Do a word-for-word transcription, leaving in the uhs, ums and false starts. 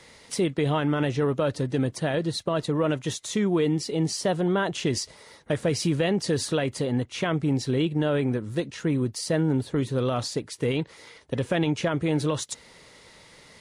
Seed behind manager Roberto Di Matteo despite a run of just two wins in seven matches. They face Juventus later in the Champions League, knowing that victory would send them through to the last sixteen. The defending champions lost